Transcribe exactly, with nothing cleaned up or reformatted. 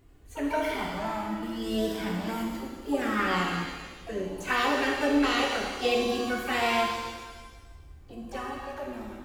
ฉันก็แข็งแรงดีแข็งแรงทุกอย่างตื่นเช้านั่งต้นไม้ตกเย็นกินกาแฟกินจ้าแล้วก็นอน